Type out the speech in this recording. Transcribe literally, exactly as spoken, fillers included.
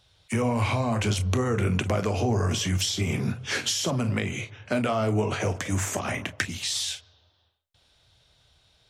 Your heart is burdened by the horrors you've seen. Summon me, and I will help you find peace.